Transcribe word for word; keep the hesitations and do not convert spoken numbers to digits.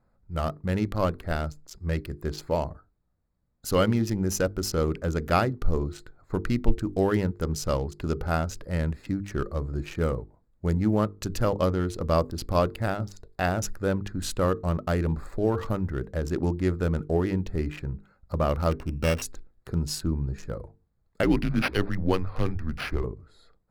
Not many podcasts make it this far. So I'm using this episode as a guidepost for people to orient themselves to the past and future of the show. When you want to tell others about this podcast, ask them to start on item four hundred, as it will give them an orientation about how to best consume the show. I will do this every one hundred shows.